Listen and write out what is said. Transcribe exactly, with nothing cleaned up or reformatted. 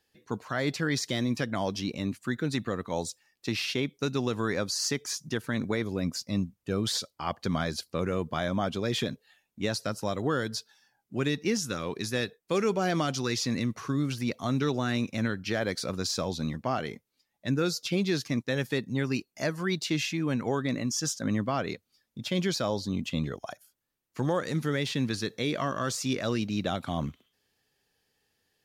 proprietary scanning technology and frequency protocols to shape the delivery of six different wavelengths in dose-optimized photobiomodulation. Yes, that's a lot of words. What it is, though, is that photobiomodulation improves the underlying energetics of the cells in your body. And those changes can benefit nearly every tissue and organ and system in your body. You change your cells and you change your life. For more information, visit A R R C L E D dot com.